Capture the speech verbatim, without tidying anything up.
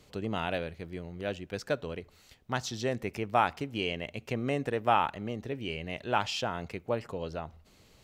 di mare perché vivono un viaggio di pescatori, ma c'è gente che va, che viene e che mentre va e mentre viene lascia anche qualcosa